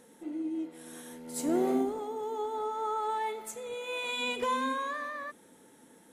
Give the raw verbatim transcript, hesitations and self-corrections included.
존재가